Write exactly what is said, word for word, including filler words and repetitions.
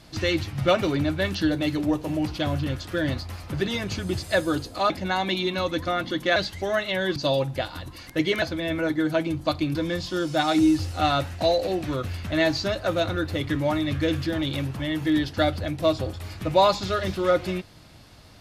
Stage bundling a venture to make it worth the most challenging experience. If it contributes ever, it's up. Konami, you know the Contra cast, foreign errors, solid god. The game has a man hugging fucking the minister values uh, all over, and has set of an undertaker wanting a good journey in with many various traps and puzzles. The bosses are interrupting.